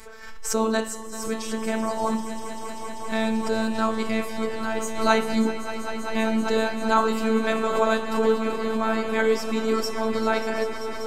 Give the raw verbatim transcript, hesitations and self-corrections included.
So let's switch the camera on, and uh, now behave nice live view. And uh, now if you remember what I told you in my various videos on the Leica head,